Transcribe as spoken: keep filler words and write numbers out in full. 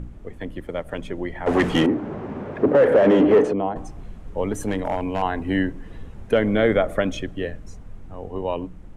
We thank you for that friendship we have with you. We pray for any here tonight or listening online who don't know that friendship yet, or who are